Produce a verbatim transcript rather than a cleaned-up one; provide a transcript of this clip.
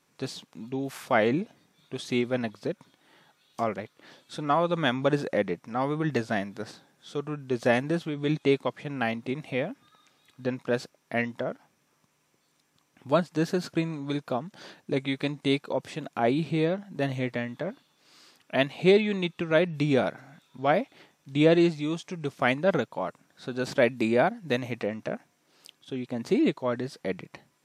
just do file to save and exit. Alright, so now the member is added. Now we will design this. So to design this, we will take option nineteen here, then press enter. Once this screen will come, like you can take option I here, then hit enter, and here you need to write D R. Why? D R is used to define the record. So just write D R, then hit enter. So you can see record is added.